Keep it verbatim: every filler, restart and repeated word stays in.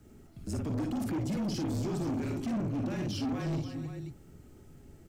За подготовкой девушек в звездном городке наблюдает Дживали.